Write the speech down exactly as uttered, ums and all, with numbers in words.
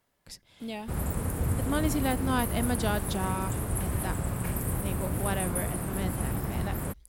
Yeah. Et mä olin silleen, että no, et en mä judgea, että niinku whatever, että mä menen terapialle.